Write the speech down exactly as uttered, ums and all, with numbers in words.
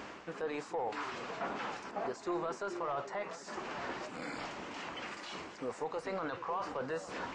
thirty-four. There's two verses for our text. We're focusing on the cross for this